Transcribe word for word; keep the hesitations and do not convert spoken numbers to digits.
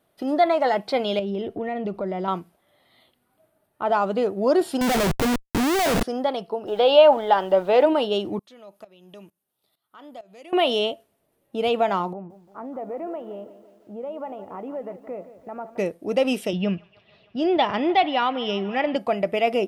சிந்தனைகள் அற்ற நிலையில் உணர்ந்து கொள்ளலாம். அதாவது ஒரு சிந்தனைக்கும் இன்னொரு சிந்தனைக்கும் இடையே உள்ள அந்த வெறுமையை உற்று நோக்க வேண்டும். அந்த வெறுமையே இறைவனாகும். அந்த வெறுமையே இறைவனை அறிவதற்கு நமக்கு உதவி செய்யும். இந்த அந்தர்யாமியை உணர்ந்து கொண்ட பிறகு